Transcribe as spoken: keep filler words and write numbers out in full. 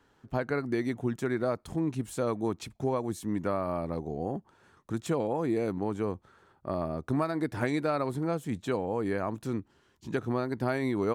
발가락 네 개 골절이라 통 깁스하고 집콕하고 있습니다라고. 그렇죠. 예, 뭐 저 아, 그만한 게 다행이다라고 생각할 수 있죠. 예, 아무튼 진짜 그만한 게 다행이고요.